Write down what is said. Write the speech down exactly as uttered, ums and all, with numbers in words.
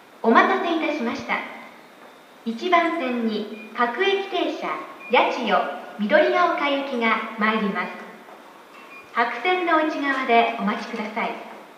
お待たせいたしました。いちばん線に各駅停車八千代緑ヶ丘行きが参ります。白線の内側でお待ちください。